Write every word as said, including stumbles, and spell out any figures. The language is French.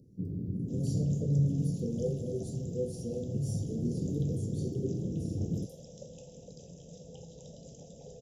L'ancien Premier ministre Maître Alexandre Steinitz est désigné pour succéder au prince.